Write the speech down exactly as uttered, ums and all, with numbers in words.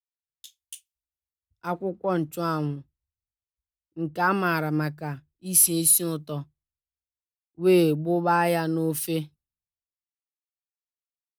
akwụkwọ nchụanwụ nke a maara maka isi isi ụtọ wee gbụbaa ya n'ofe.